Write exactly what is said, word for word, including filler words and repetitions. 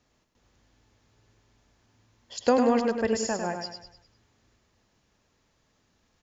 что можно порисовать